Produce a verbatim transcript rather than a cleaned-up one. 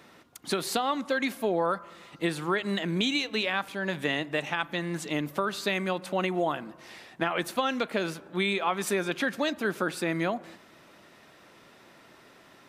So Psalm thirty-four is written immediately after an event that happens in First Samuel twenty-one. Now, it's fun because we obviously as a church went through First Samuel.